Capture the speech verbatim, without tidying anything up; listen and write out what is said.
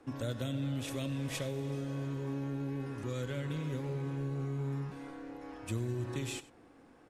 तदं श्वंशौ वरणियो ज्योतिष